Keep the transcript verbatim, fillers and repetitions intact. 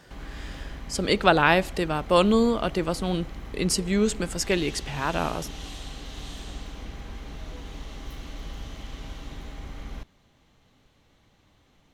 som ikke var live. Det var båndet, og det var sådan nogle interviews med forskellige eksperter. Og